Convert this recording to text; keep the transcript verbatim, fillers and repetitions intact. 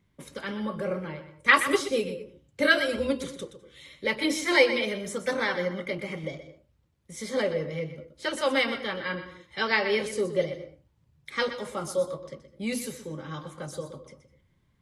أنا ما قرناي تعس مش تيجي ترى يقوم يجرتو لكن شلي ما هي مصدرة هذا مكان كهلا شلي ما بهذا شل سو ما مكان أنا حاجة غير سوق قليل حلقة فان سوق قبتي يوسف هنا هاقف كان سوق قبتي